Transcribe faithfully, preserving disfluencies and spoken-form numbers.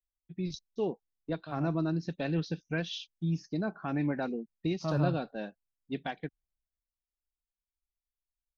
पीसो या खाना बनाने से पहले उसे फ्रेश पीस के ना खाने में डालो, टेस्ट हाँ अलग हाँ। आता है। ये पैकेट